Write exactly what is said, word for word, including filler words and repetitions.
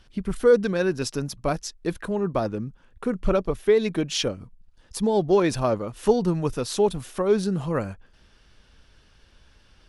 He preferred them at a distance, but, if cornered by them, could put up a fairly good show. Small boys, however, filled him with a sort of frozen horror.